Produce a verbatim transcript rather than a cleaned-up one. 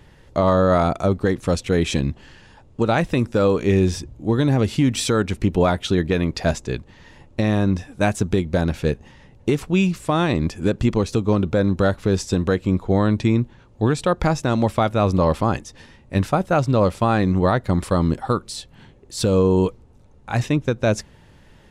are uh, a great frustration. What I think, though, is we're going to have a huge surge of people actually are getting tested, and that's a big benefit. If we find that people are still going to bed and breakfasts and breaking quarantine, we're going to start passing out more five thousand dollars fines. And five thousand dollars fine, where I come from, it hurts. So I think that that's